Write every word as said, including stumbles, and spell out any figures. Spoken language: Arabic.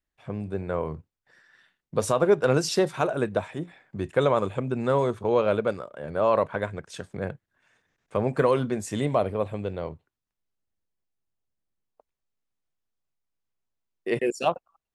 الحمض النووي. بس اعتقد انا لسه شايف حلقه للدحيح بيتكلم عن الحمض النووي، فهو غالبا يعني اقرب حاجه احنا اكتشفناها. فممكن اقول البنسلين بعد كده الحمض النووي. ايه صح.